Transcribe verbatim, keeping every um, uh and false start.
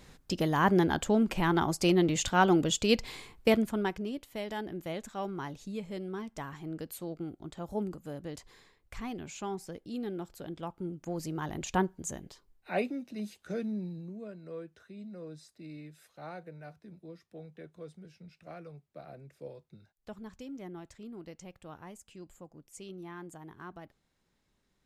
Die geladenen Atomkerne, aus denen die Strahlung besteht, werden von Magnetfeldern im Weltraum mal hierhin, mal dahin gezogen und herumgewirbelt. Keine Chance, ihnen noch zu entlocken, wo sie mal entstanden sind. Eigentlich können nur Neutrinos die Frage nach dem Ursprung der kosmischen Strahlung beantworten. Doch nachdem der Neutrino-Detektor IceCube vor gut zehn Jahren seine Arbeit